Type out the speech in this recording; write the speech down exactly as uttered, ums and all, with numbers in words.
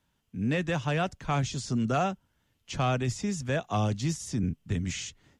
ne de hayat karşısında çaresiz ve acizsin demiş